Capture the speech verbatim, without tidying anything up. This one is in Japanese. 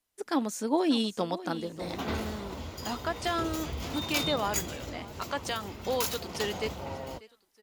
ずかもすごいいいと思ったんだよね。うん、赤ちゃん向けではあるのよね。赤ちゃんをちょっと連れて